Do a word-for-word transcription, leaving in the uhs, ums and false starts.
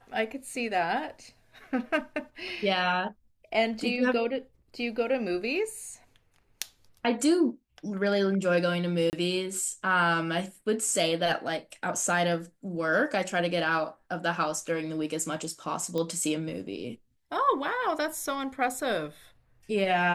I could see that. Yeah. And do Did you you have go to do you go to movies? I do really enjoy going to movies. Um, I would say that like outside of work, I try to get out of the house during the week as much as possible to see a movie. Oh, wow, that's so impressive. Yeah.